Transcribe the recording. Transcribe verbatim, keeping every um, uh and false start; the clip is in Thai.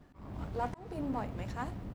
แล้วต้องบินบ่อยไหมคะ